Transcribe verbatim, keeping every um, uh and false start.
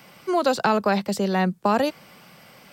Muutos alkoi ehkä silleen pari